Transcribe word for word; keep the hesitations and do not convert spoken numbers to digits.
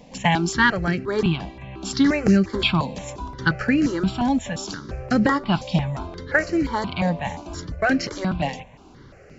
X M satellite radio, steering wheel controls, a premium sound system, a backup camera, curtain head airbags, front airbag.